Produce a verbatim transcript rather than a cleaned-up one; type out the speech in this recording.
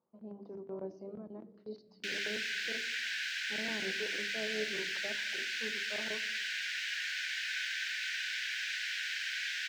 bahindurwa bazima na Kristo Yesu umwanzi uzaheruka gukurwaho